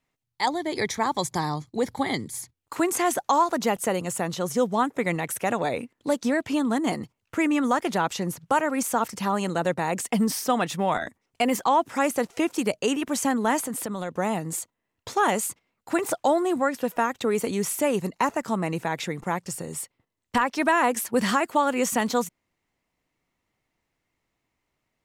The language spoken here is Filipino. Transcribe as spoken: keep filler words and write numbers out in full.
Elevate your travel style with Quince. Quince has all the jet-setting essentials you'll want for your next getaway, like European linen, premium luggage options, buttery soft Italian leather bags, and so much more. And is all priced at fifty to eighty percent less than similar brands. Plus, Quince only works with factories that use safe and ethical manufacturing practices. Pack your bags with high-quality essentials.